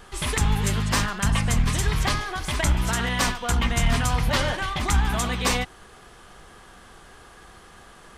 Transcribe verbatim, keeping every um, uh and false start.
Little time I spent, little time I've spent finding out what man or woman gonna get.